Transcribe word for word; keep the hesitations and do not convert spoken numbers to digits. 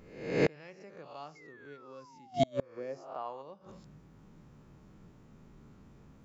Can I take a bus to Great World City West Tower?